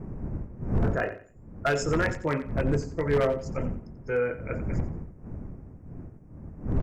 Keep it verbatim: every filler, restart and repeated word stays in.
Okay, uh, so the next point, and this is probably where I'll spend the uh,